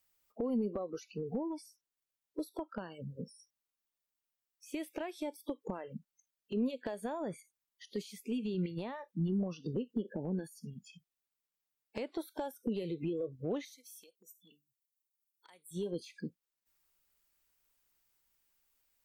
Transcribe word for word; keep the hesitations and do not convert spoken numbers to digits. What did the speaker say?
Спокойный бабушкин голос успокаивалась. Все страхи отступали, и мне казалось, что счастливее меня не может быть никого на свете. Эту сказку я любила больше всех остальных. А девочка